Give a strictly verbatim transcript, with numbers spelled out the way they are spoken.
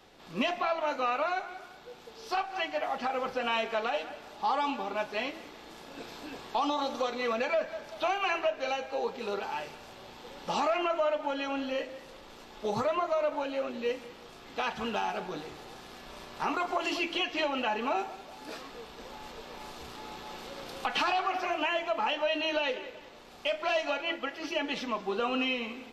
नेपालमा गएर सब चाहिँ के अठार वर्ष नागरिकलाई फर्म भर्न चाहिँ अनुरोध गर्ने भनेर स्वयं हाम्रा बेलायतको वकिलहरू आए। धरानमा गएर बोले उनले, पोखरामा गएर बोले उनले, काठमाडौँ आएर बोले। हाम्रो पोलिसी के थियो भन्दाखेरिमा अठार वर्ष नागरिक भाइ बहिनीलाई एप्लाई गर्ने ब्रिटिस एम्बेसीमा बुझाउने,